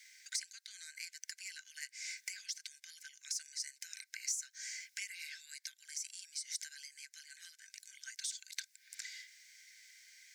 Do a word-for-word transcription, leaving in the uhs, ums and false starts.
yksin kotonaan eivätkä vielä ole tehostetun palveluasumisen tarpeessa. Perhehoito olisi ihmisystävällinen ja paljon halvempi kuin laitoshoito.